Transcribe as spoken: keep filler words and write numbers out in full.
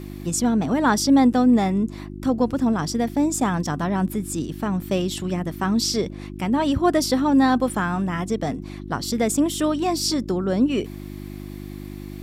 也希望每位老师们都能透过不同老师的分享，找到让自己放飞舒压的方式。感到疑惑的时候呢，不妨拿这本老师的新书《厌世读论语》，